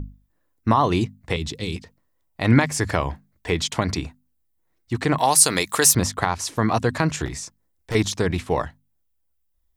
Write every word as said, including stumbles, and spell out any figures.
Mali, page eight, and Mexico, page twenty. You can also make Christmas crafts from other countries, page thirty-four.